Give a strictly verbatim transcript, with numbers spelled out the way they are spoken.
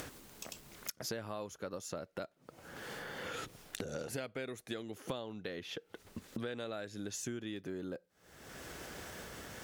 se hauska tossa, että sehän perusti jonkun foundation venäläisille syrjityille